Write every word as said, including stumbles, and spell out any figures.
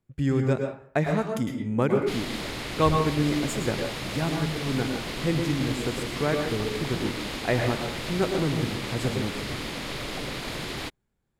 ꯄꯤꯌꯣꯗ ꯑꯩꯍꯥꯛꯀꯤ ꯃꯔꯨꯞꯀꯤ ꯀꯝꯄꯅꯤ ꯑꯁꯤꯗ ꯌꯥꯝꯅ ꯊꯨꯅ ꯍꯦꯟꯖꯤꯟꯅ ꯁꯕꯁꯀ꯭ꯔꯥꯏꯕ ꯇꯧꯔꯛꯈꯤꯕꯗꯨ ꯑꯩꯍꯥꯛ ꯉꯛꯃꯟꯗꯅ ꯊꯥꯖꯕ ꯉꯝꯈꯤꯗꯦ ꯫